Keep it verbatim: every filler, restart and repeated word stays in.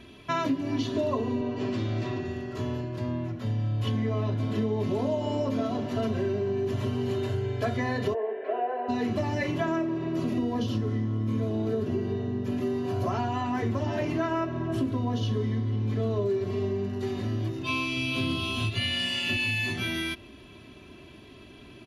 人気が両方だったね。だけどバイバイラ外は白雪の夜、バイバイラ外は白雪の夜。